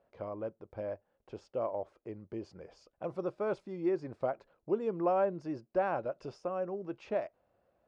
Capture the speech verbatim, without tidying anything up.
Carr led the pair to start off in business. And for the first few years, in fact, William Lyons' dad had to sign all the checks.